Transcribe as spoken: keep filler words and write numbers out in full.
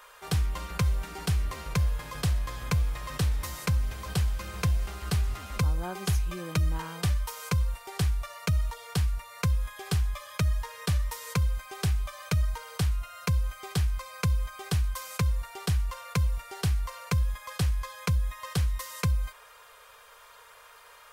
My love is here and now.